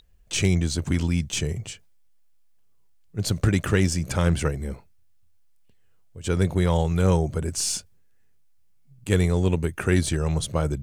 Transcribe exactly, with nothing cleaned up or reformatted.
changes if we lead change. We're in some pretty crazy times right now, which I think we all know, but it's getting a little bit crazier almost by the